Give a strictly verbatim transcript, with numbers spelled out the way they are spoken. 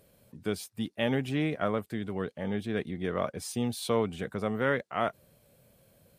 this the energy. I love to use the word energy that you give out. It seems so because I'm very. I,